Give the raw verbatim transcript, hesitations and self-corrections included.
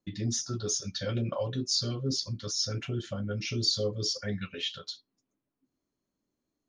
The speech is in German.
die Dienste des Internen Audit Service und des Central Financial Service eingerichtet.